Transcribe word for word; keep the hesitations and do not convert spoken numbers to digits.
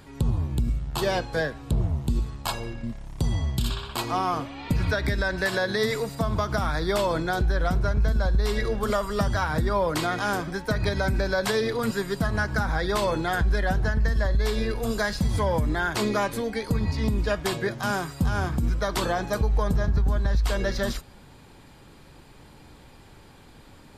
Yeah, babe. Ah, tsakela ndlela leyi u fambaka ha yona, ndzi rhandza ndlela leyi u vulavulaka ha yona, ndzi tsakela ndlela leyi u ndzi vitanaka ha yona, ndzi rhandza ndlela leyi u nga xiswona, u nga tsuki u cinca baby. Ah ah, ndzi ta ku rhandza ku kondza ndzi vona xikandza xa